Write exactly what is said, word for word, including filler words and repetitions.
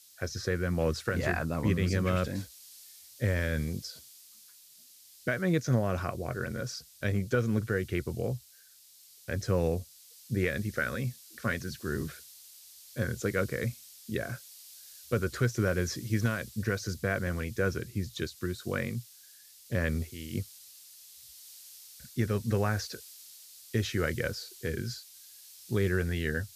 has to save them while his friends yeah, are beating him up. And Batman gets in a lot of hot water in this, and he doesn't look very capable until the end. He finally finds his groove, and it's like, okay, yeah. But the twist of that is he's not dressed as Batman when he does it. He's just Bruce Wayne. And he, yeah, the, the last issue, I guess, is later in the year